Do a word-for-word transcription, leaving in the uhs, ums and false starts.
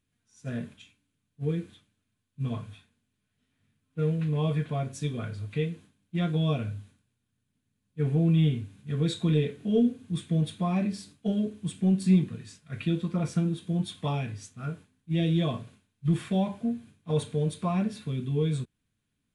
sete, oito, nove. Então, nove partes iguais, ok? E agora, eu vou unir, eu vou escolher ou os pontos pares ou os pontos ímpares. Aqui eu estou traçando os pontos pares, tá? E aí, ó, do foco aos pontos pares, foi o dois,